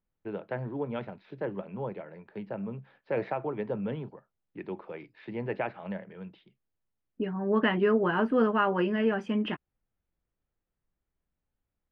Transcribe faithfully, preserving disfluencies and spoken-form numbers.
是的，但是如果你要想吃再软糯一点儿的，你可以再焖，在砂锅里面再焖一会儿，也都可以，时间再加长点儿也没问题。行，我感觉我要做的话，我应该要先炸。